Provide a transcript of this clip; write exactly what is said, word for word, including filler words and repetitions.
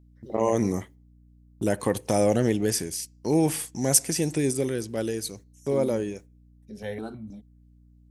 No, no. La cortadora mil veces. Uf, más que ciento diez dólares vale eso. Toda la Sí, vida. que sea grande.